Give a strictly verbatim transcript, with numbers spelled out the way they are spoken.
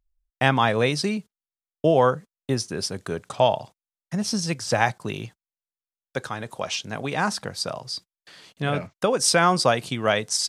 Am I lazy? Or is this a good call? And this is exactly the kind of question that we ask ourselves. You know, yeah. Though it sounds like he writes,